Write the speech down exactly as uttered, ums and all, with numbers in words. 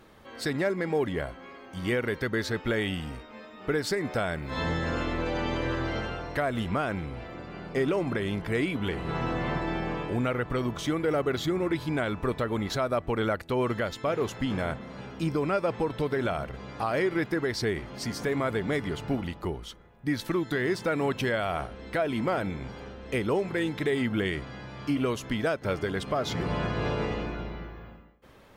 Señal Memoria y R T V C Play presentan Calimán, el hombre increíble. Una reproducción de la versión original protagonizada por el actor Gaspar Ospina y donada por Todelar a R T V C, Sistema de Medios Públicos. Disfrute esta noche a Calimán, el hombre increíble y los piratas del espacio.